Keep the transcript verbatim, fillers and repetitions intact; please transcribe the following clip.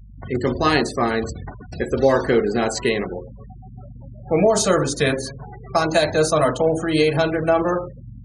in compliance fines if the barcode is not scannable. For more service tips, contact us on our toll-free eight hundred number